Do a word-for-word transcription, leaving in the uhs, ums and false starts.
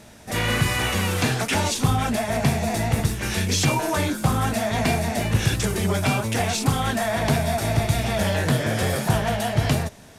Cash money, it sure ain't funny to be without cash money.